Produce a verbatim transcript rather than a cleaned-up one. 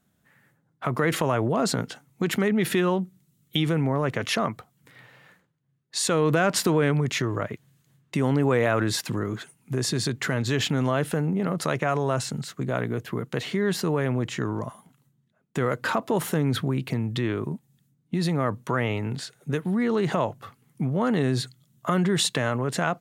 How grateful I wasn't, which made me feel even more like a chump. So that's the way in which you're right. The only way out is through. This is a transition in life, and, you know, it's like adolescence. We got to go through it. But here's the way in which you're wrong. There are a couple things we can do using our brains that really help. One is understand what's happening.